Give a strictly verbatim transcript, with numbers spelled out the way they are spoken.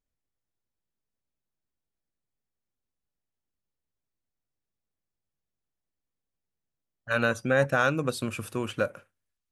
انا سمعت عنه بس ما شفتوش، لا.